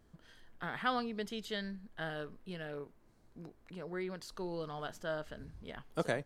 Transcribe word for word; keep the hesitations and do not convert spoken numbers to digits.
uh, how long you've been teaching, uh, you know, w- you know, where you went to school and all that stuff. And yeah. Okay. So.